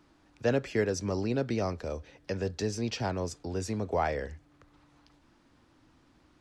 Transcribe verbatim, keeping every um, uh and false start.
then appeared as Melina Bianco in the Disney Channel's Lizzie McGuire.